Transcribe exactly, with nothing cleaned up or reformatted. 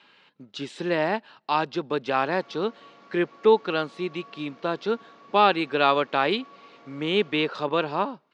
जिसलै अज्ज बजारै च क्रिप्टोकरंसी दी कीमता च भारी गिरावट आई, में बेखबर हा।